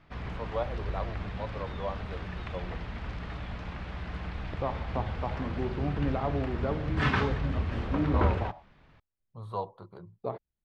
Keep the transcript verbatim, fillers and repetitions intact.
قصاد واحد وبيلعبوا بالمضرب اللي هو عامل زي الطاوله. صح صح صح مظبوط، وممكن يلعبوا دولي اللي هو اتنين ارجنتين اه واربعه. بالظبط كده. صح.